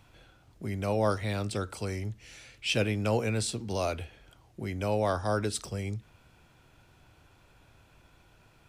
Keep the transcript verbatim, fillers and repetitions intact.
We know our hands are clean, shedding no innocent blood. We know our heart is clean.